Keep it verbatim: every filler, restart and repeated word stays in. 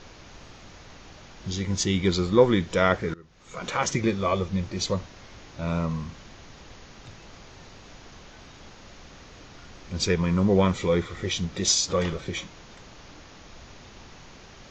As you can see, gives us a lovely dark, fantastic little olive mint, this one. Um, I'd say my number one fly for fishing this style of fishing.